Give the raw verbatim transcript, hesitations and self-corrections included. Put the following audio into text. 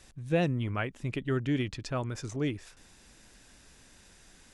Then you might think it your duty to tell Missus Leith.